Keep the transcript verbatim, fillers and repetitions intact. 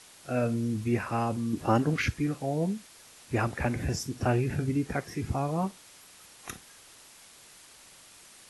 Ähm, wir haben Verhandlungsspielraum. Wir haben keine festen Tarife wie die Taxifahrer.